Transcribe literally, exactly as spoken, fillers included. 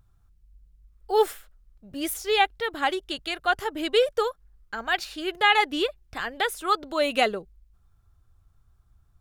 উফ্, বিশ্রী একটা ভারী কেকের কথা ভেবেই তো আমার শিরদাঁড়া দিয়ে ঠাণ্ডা স্রোত বয়ে গেল।